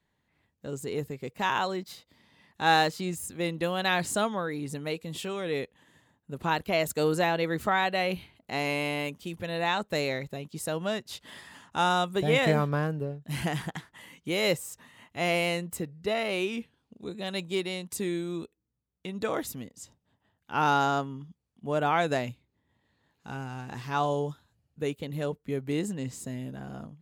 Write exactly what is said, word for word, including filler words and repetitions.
That was the Ithaca College. Uh, she's been doing our summaries and making sure that the podcast goes out every Friday and keeping it out there. Thank you so much. Uh, but Thank yeah. you, Amanda. Yes. And today we're going to get into endorsements. Um, what are they? Uh, how they can help your business and uh,